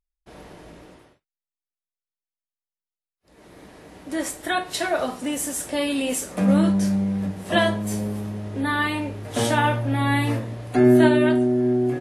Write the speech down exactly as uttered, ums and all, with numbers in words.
The structure of this scale is root, flat nine, sharp nine, third,